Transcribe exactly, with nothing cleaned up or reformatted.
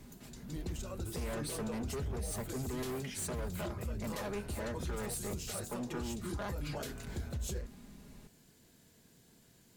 They are cemented with secondary silica and have a characteristic splintery fracture.